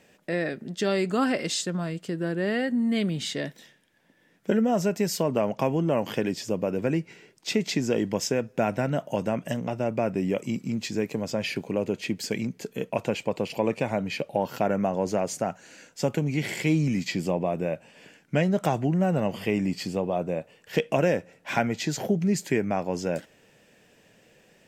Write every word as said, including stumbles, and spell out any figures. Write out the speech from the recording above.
جایگاه اجتماعی که داره نمیشه. ولی من ازت یه سوال دارم. قبول دارم خیلی چیزا بده، ولی چه چیزایی واسه بدن آدم انقدر بده؟ یا این این چیزایی که مثلا شکلات و چیپس و این آتش پاتاشقالا که همیشه آخر مغازه هستن، مثلا تو میگی خیلی چیزا بده. من اینو قبول ندارم خیلی چیزا بده. خی... آره همه چیز خوب نیست توی مغازه.